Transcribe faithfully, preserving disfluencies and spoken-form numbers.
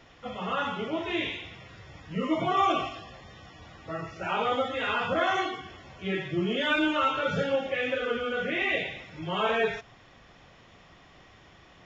महान विभूति युग पुरुष પણ સાબરમતી આશ્રમ એ દુનિયાનું આકર્ષણનું કેન્દ્ર બન્યું નથી. મારે